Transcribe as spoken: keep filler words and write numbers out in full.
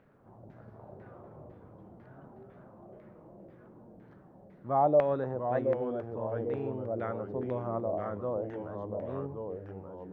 وعلى آله الطيبين الطاهرين ولعنة الله على أعدائهم أجمعين.